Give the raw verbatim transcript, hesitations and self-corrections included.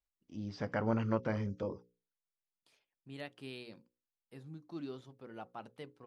y sacar buenas notas en todo. Mira que es muy curioso, pero la parte de